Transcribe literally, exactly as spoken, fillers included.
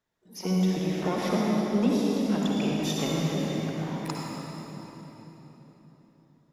Sind für die Forschung nicht pathogene Stämme verfügbar?